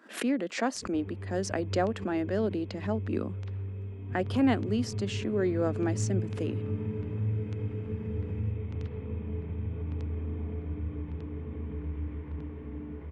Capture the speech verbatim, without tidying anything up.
Fear to trust me because I doubt my ability to help you. I can at least assure you of my sympathy.